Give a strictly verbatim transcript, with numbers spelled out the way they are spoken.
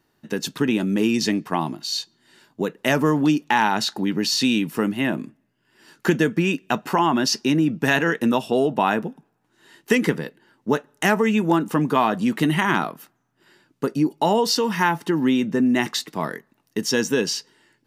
That's a pretty amazing promise. Whatever we ask, we receive from him. Could there be a promise any better in the whole Bible? Think of it. Whatever you want from God, you can have. But you also have to read the next part. It says this,